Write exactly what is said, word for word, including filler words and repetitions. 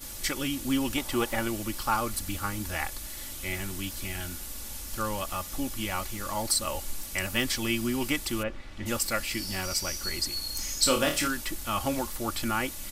Fortunately, we will get to it, and there will be clouds behind that. And we can throw a, a poopy out here also. And eventually, we will get to it, and he'll start shooting at us like crazy. So that's your uh, homework for tonight.